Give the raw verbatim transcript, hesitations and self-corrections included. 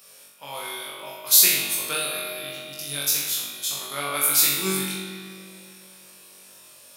og, og, og se nogle forbedringer i, i de her ting, som, som man gør, og i hvert fald se en udvikling.